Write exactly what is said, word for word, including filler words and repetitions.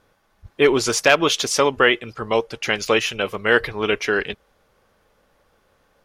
It was established to celebrate and promote the translation of American literature into English.